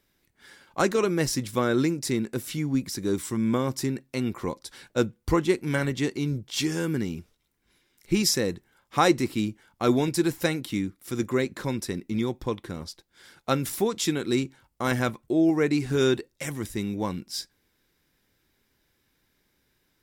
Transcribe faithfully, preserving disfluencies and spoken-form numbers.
I got a message via LinkedIn a few weeks ago from Martin Enkrot, a project manager in Germany. He said, "Hi Dickie, I wanted to thank you for the great content in your podcast. Unfortunately, I have already heard everything once."